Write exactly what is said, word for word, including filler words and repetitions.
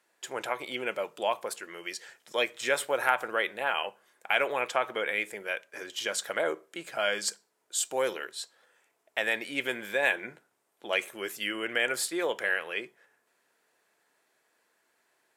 when talking even about blockbuster movies, like just what happened right now, I don't want to talk about anything that has just come out because spoilers. And then even then, like with you and Man of Steel, apparently,